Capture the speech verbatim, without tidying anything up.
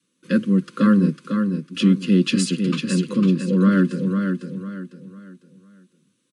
Edward Garnett, Garnett, G K Chesterton, and Colin O'Riordan.